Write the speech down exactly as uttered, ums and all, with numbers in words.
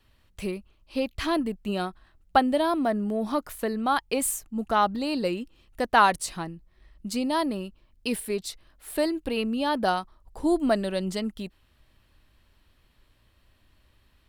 ਇੱਥੇ ਹੇਠਾਂ ਦਿੱਤੀਆਂ ਪੰਦਰਾਂ ਮਨਮੋਹਕ ਫਿਲਮਾਂ ਇਸ ਮੁਕਾਬਲੇ ਲਈ ਕਤਾਰ 'ਚ ਹਨ, ਜਿਨ੍ਹਾਂ ਨੇ ਇਫਿਜ ਫਿਲਮ ਪ੍ਰੇਮੀਆਂ ਦਾ ਖੂਬ ਮਨੋਰੰਜਨ ਕੀਤਾ।